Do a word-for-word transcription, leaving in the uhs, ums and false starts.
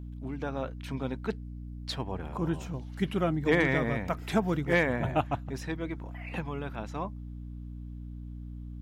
울다가 중간에 끝쳐버려요. 그렇죠. 귀뚜라미가 네. 울다가 딱 튀어버리고. 네. 새벽에 몰래 몰래 가서